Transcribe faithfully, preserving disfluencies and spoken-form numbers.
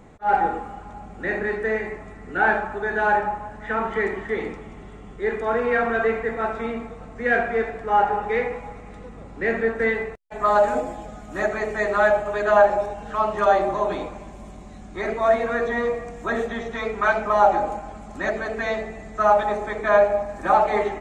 নেতৃত্বে নায়ক সুবেদার শামশেদ সিং। এরপরেই আমরা দেখতে পাচ্ছি সিআরপিএফ প্লাটুনকে নেতৃত্বে প্লাটুন নেতৃত্বে নায়ক সুবেদার সঞ্জয় ভৌমিক। এরপরেই রয়েছে ওয়েস্ট ডিস্ট্রিক্ট ম্যান প্লাটুন নেতৃত্বে সাব ইন্সপেক্টর রাকেশ